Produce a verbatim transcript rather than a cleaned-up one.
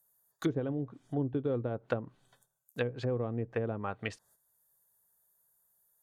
kysele mun, mun tytöltä, että seuraan niiden elämää, että mistä